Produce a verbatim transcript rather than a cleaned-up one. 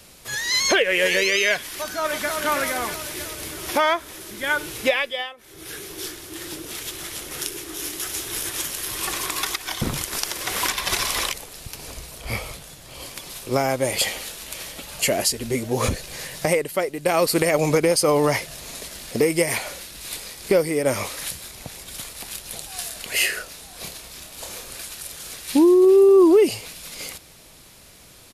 Hey, yeah, yeah, yeah, yeah, yeah. What car they got, car they got on? Huh? You got him? Yeah, I got him. Live action. Tri-City big boy. I had to fight the dogs for that one, but that's all right. They got him. Go ahead on. Woo-wee.